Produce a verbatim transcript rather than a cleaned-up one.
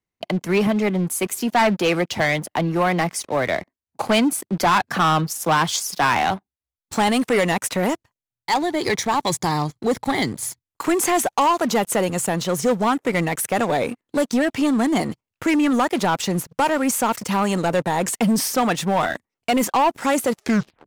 and three hundred sixty-five day returns on your next order. Quince.com slash style. Planning for your next trip? Elevate your travel style with Quince. Quince has all the jet-setting essentials you'll want for your next getaway, like European linen, premium luggage options, buttery soft Italian leather bags, and so much more. And is all priced at